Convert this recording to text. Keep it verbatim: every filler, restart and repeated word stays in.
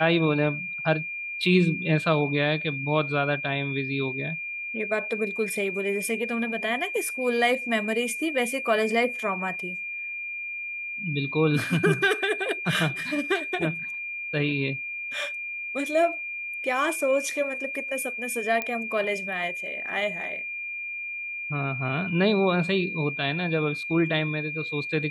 क्या ही बोले अब, हर चीज ऐसा हो गया है कि बहुत ज्यादा टाइम बिजी हो गया है। ये बात तो बिल्कुल सही बोले, जैसे कि तुमने बताया ना कि स्कूल लाइफ मेमोरीज थी, वैसे कॉलेज लाइफ ट्रॉमा थी। बिल्कुल। सही है। मतलब क्या सोच के, मतलब कितने सपने सजा के हम कॉलेज में आए थे, आए हाय। हाँ हाँ, नहीं वो ऐसा ही होता है ना, जब स्कूल टाइम में थे तो सोचते थे